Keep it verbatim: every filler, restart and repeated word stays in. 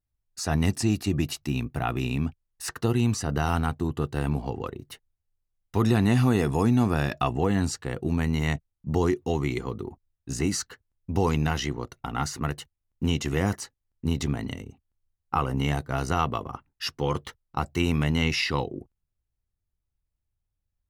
sa necíti byť tým pravým, s ktorým sa dá na túto tému hovoriť. Podľa neho je vojnové a vojenské umenie boj o výhodu, zisk, boj na život a na smrť, nič viac, nič menej. Ale nejaká zábava, šport a tým menej show.